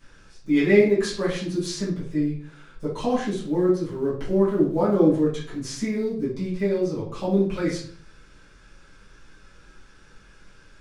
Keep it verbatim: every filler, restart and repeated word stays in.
The inane expressions of sympathy, the cautious words of a reporter won over to conceal the details of a commonplace